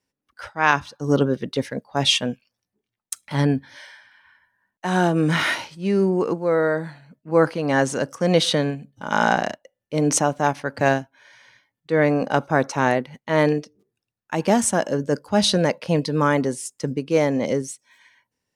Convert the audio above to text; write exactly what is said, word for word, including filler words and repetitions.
craft a little bit of a different question. And um, you were working as a clinician uh, in South Africa during apartheid. And I guess uh, the question that came to mind is to begin is,